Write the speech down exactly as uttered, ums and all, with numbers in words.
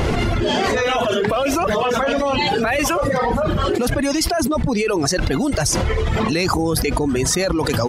¿Pauso? ¿Para eso? Los periodistas no pudieron hacer preguntas. Lejos de convencer lo que causó